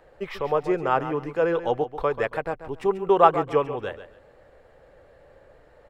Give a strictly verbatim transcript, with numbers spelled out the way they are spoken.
সমাজে নারী অধিকারের অবক্ষয় দেখাটা প্রচন্ড রাগের জন্ম দেয়।